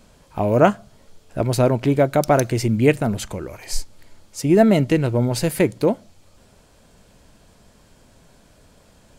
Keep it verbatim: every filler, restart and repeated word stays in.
Ahora vamos a dar un clic acá para que se inviertan los colores. Seguidamente nos vamos a efecto.